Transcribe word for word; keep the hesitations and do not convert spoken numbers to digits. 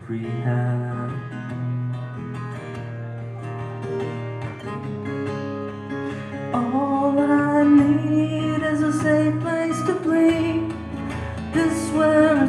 Freedom. All I need is a safe place to breathe. This where